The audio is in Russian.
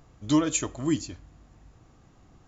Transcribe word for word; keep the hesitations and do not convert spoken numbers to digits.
дурачок выйти